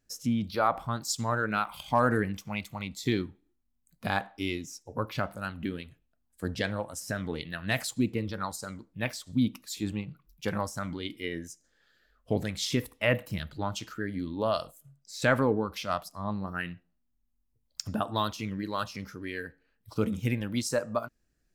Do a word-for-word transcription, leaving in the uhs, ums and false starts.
the Job Hunt Smarter, Not Harder in twenty twenty-two. That is a workshop that I'm doing for General Assembly. Now, next week in General Assembly, next week, excuse me, General Assembly is holding Shift Ed Camp, Launch a Career You Love. Several workshops online about launching, relaunching a career, including hitting the reset button